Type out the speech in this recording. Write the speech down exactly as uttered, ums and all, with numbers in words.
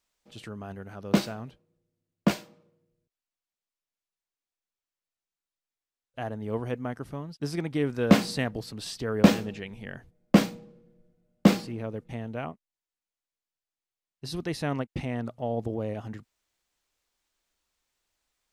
Just a reminder on how those sound. Add in the overhead microphones. This is going to give the sample some stereo imaging here. See how they're panned out? This is what they sound like panned all the way one hundred